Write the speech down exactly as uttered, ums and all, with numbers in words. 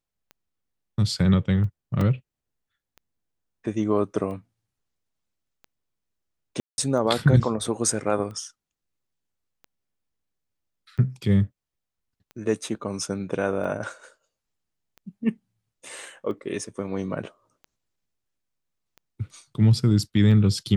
No sé, no tengo. A ver. Te digo otro. Es una vaca con los ojos cerrados. ¿Qué? Leche concentrada. Ok, ese fue muy malo. ¿Cómo se despiden los